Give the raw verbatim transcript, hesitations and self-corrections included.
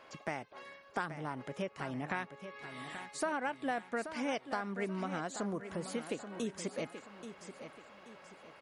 สิบแปดตามลานประเทศไทยนะคะสหรัฐและประเทศตามริมมหาสมุทรแปซิฟิกอีกสิบเอ็ด